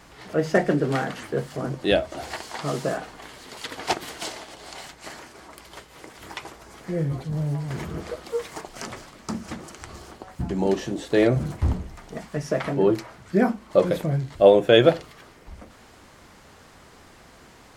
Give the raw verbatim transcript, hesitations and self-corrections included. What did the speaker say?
Oh, second of March, this one. Yeah. How's that? Your motion, Stan? Yeah, I second it. Yeah, okay. That's fine. All in favor?